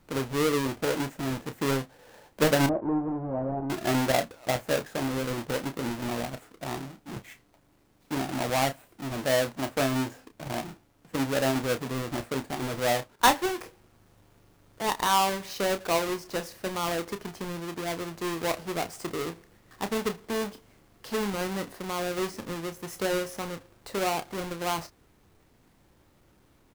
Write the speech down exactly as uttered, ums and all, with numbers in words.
but it's really important for me to feel that I'm not losing who I am, and that I focus on the really important things in my life, um, which, you know, my wife, my dad, my friends, uh, things that I enjoy to do with my free time as well. I think that our shared goal is just for Marlo to continue to be able to do what he loves to do. I think a big key moment for Marlo recently was the Stereosonic tour at the end of last